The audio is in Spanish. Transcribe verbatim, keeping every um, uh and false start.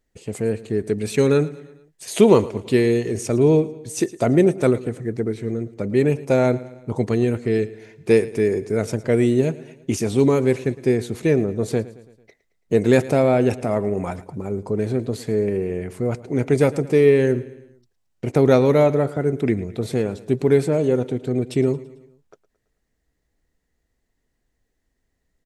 Jefes que te presionan, se suman, porque en salud sí, también están los jefes que te presionan, también están los compañeros que te, te, te dan zancadilla y se suma ver gente sufriendo. Entonces, en realidad estaba, ya estaba como mal, mal con eso, entonces fue bast- una experiencia bastante restauradora trabajar en turismo. Entonces, estoy por esa y ahora estoy estudiando chino.